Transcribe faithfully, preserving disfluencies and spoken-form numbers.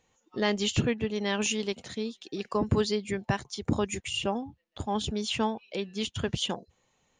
L'industrie de l'énergie électrique est composée d'une partie production, transmission et distribution.